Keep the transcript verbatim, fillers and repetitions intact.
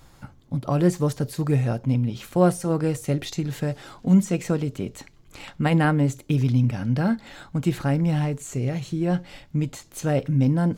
Und alles, was dazugehört, nämlich Vorsorge, Selbsthilfe und Sexualität. Mein Name ist Evelyn Gander und ich freue mich heute sehr, hier mit zwei Männern